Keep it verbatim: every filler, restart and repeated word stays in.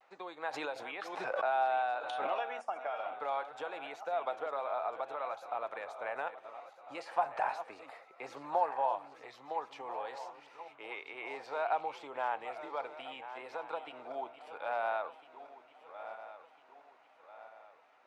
Tu, Ignasi, l'has vist? Uh, però, no l'he vist encara. Però jo l'he vist, el vaig veure, el vaig veure a, la, a la preestrena i és fantàstic, és molt bo, és molt xulo, és, és emocionant, és divertit, és entretingut. Uh,